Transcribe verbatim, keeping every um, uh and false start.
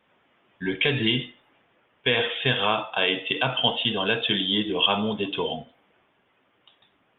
Le cadet, Pere Serra a été apprenti dans l'atelier de Ramon Destorrents.